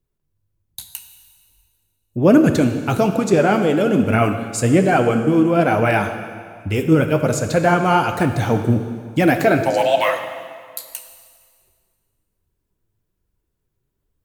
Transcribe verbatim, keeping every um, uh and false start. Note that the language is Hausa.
Wani mutum a kan kujera mai launin brown sanye da wando ruwan rawaya da ya ɗora ƙafarsa ta dama a kan ta hagu yana karanta jarida.